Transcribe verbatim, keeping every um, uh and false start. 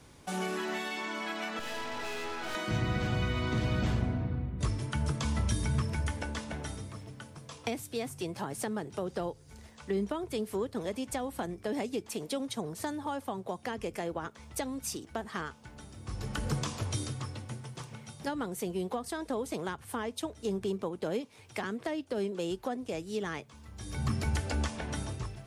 S B S 電台新聞報道，聯邦政府同一啲州份對喺疫情中重新開放國家嘅計劃爭持不下。歐盟成員國商討成立快速應變部隊，減低對美軍嘅依賴。